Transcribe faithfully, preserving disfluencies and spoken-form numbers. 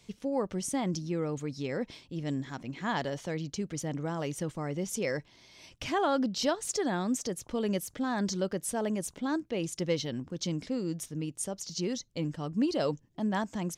four percent year over year, even having had a thirty-two percent rally so far this year. Kellogg just announced it's pulling its plan to look at selling its plant-based division, which includes the meat substitute Incognito, and that thanks